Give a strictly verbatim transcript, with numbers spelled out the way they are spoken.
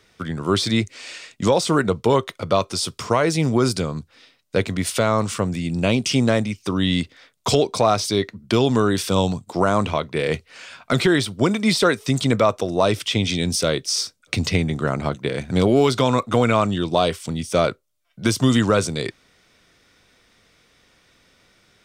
University. You've also written a book about the surprising wisdom that can be found from the nineteen ninety-three cult classic Bill Murray film Groundhog Day. I'm curious, when did you start thinking about the life-changing insights contained in Groundhog Day? I mean, what was going on, going on in your life when you thought this movie resonates?